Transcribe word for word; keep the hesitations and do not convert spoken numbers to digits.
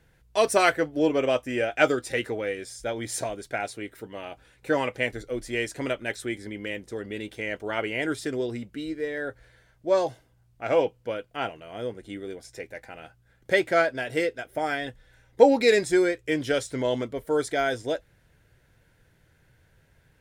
I'll talk a little bit about the uh, other takeaways that we saw this past week from uh, Carolina Panthers O T As. Coming up next week is going to be mandatory minicamp. Robbie Anderson, will he be there? Well, I hope, but I don't know. I don't think he really wants to take that kind of pay cut and that hit, that fine. But we'll get into it in just a moment. But first, guys, let